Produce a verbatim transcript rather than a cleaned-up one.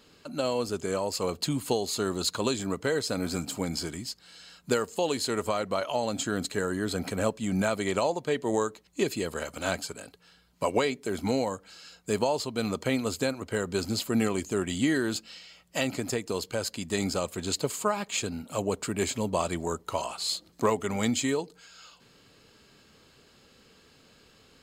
knows that they also have two full-service collision repair centers in the Twin Cities. They're fully certified by all insurance carriers and can help you navigate all the paperwork if you ever have an accident. But wait, there's more. They've also been in the paintless dent repair business for nearly thirty years and can take those pesky dings out for just a fraction of what traditional bodywork costs. Broken windshield?